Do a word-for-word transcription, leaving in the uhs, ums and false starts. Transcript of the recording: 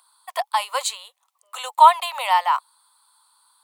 ऐवजी Glucon D मिळाला.